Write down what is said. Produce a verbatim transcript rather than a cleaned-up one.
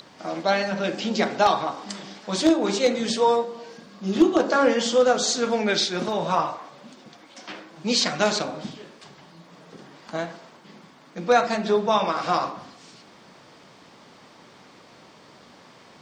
啊，我们刚才会听讲到哈，我所以我现在就是说，你如果当人说到侍奉的时候哈，你想到什么？啊，你不要看周报嘛哈。